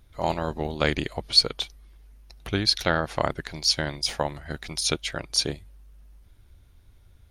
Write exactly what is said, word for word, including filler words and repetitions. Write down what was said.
The Honourable Lady opposite. Please clarify the concerns from her constituency.